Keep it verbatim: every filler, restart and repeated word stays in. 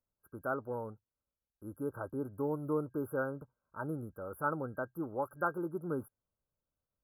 Hospital पळोवन एके खाटीर दोन दोन पेशंट आनी नितळसाण म्हणटात ती वखदाक लेगीत मेळची.